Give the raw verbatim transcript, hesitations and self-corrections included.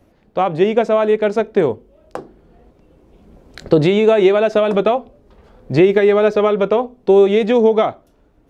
तो आप जेई का सवाल ये कर सकते हो। तो जेई का ये वाला सवाल बताओ, जेई का ये वाला सवाल बताओ, तो ये जो होगा